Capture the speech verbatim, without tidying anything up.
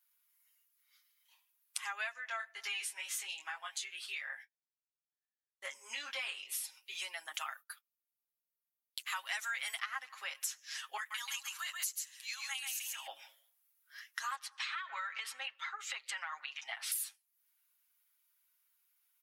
However dark the days may seem, I want you to hear that new days begin in the dark. However inadequate or ill-equipped you may feel, God's power is made perfect in our weakness.